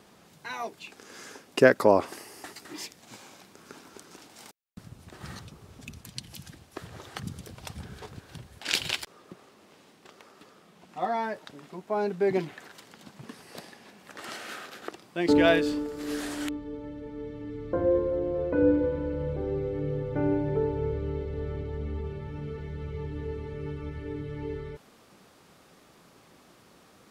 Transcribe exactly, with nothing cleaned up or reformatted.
Ouch! Cat claw. All right, go find a big one. Thanks, guys.